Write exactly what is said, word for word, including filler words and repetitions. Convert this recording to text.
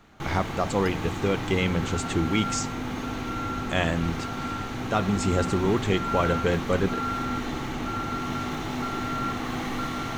I have, that's already the third game in just two weeks. And that means he has to rotate quite a bit, but it